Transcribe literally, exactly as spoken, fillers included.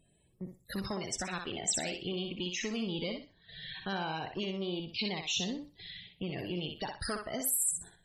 components for happiness, right? You need to be truly needed. Uh, you need connection. You know, you need that purpose.